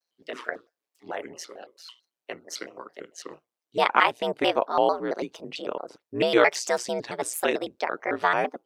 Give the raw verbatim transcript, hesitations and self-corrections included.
different lighting styles in this new work in this movie. Yeah, I think they've all really congealed. New York still seems to have a slightly darker vibe,